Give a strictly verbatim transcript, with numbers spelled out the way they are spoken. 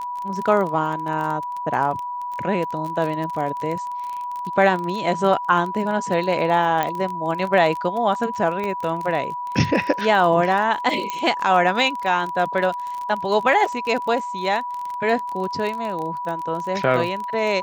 música urbana, trap, reggaetón también en partes. Y para mí eso antes de conocerle era el demonio por ahí. ¿Cómo vas a escuchar reggaetón por ahí? Y ahora, ahora me encanta, pero tampoco para decir que es poesía, pero escucho y me gusta. Entonces estoy Claro. entre